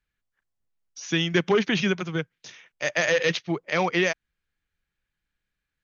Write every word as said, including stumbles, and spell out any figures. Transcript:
Sim, depois pesquisa pra tu ver. É, é, é, é tipo, é um, ele é